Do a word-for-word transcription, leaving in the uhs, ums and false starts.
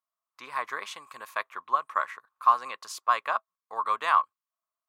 Dehydration can affect your blood pressure, causing it to spike up or go down.